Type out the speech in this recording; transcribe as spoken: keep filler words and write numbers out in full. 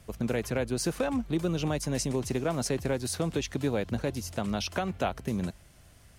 Набирайте Радиус эф эм, либо нажимайте на символ Telegram на сайте радиус эф эм точка би вай. Находите там наш контакт, именно